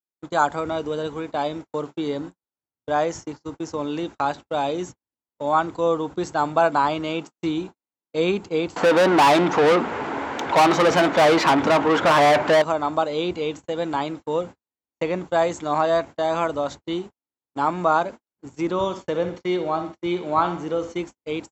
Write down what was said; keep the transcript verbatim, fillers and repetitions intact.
আঠারো নয় দু হাজার কুড়ি, time four P M, price six rupees only, first price one crore rupees, number nine eight C eight eight seven nine four, consolation price সান্ত্বনা পুরস্কার হাজার টাকা ঘর, number eight eight seven nine four, second prize ন হাজার টাকা ঘর দশটি, number zero seven three one three one zero six eight